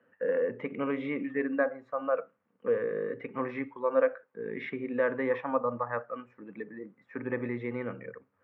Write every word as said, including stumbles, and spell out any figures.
Eee, teknoloji üzerinden insanlar, eee, teknolojiyi kullanarak, eee, şehirlerde yaşamadan da hayatlarını sürdürülebilir sürdürebileceğine inanıyorum.